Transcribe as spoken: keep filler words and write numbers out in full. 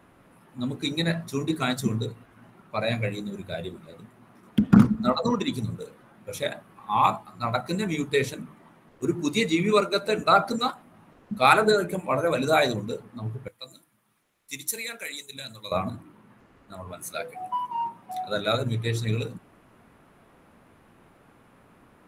നമുക്ക് ഇങ്ങനെ ചൂണ്ടിക്കാണിച്ചുകൊണ്ട് പറയാൻ കഴിയുന്ന ഒരു കാര്യമില്ല. അത് നടന്നുകൊണ്ടിരിക്കുന്നുണ്ട്. പക്ഷെ ആ നടക്കുന്ന മ്യൂട്ടേഷൻ ഒരു പുതിയ ജീവിവർഗത്തെ ഉണ്ടാക്കുന്ന കാലദൈർഘ്യം വളരെ വലുതായതുകൊണ്ട് നമുക്ക് പെട്ടെന്ന് തിരിച്ചറിയാൻ കഴിയുന്നില്ല എന്നുള്ളതാണ് നമ്മൾ മനസ്സിലാക്കേണ്ടത്. അതല്ലാതെ മ്യൂട്ടേഷനുകൾ